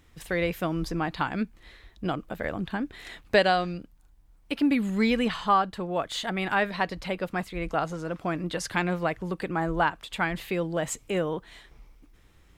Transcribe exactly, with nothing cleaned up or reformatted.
three D films in my time. Not a very long time. But um, it can be really hard to watch. I mean, I've had to take off my three D glasses at a point and just kind of like look at my lap to try and feel less ill.